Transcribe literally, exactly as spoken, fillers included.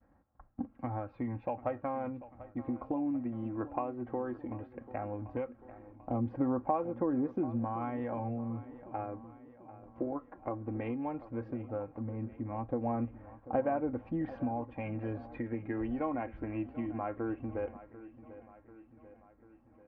Uh, so you install Python. You can clone the repository, so you can just hit download zip. Um, so the repository, this is my own uh, fork of the main one, so this is the, the main Pimenta one. I've added a few small changes to the G U I. You don't actually need to use my version of it.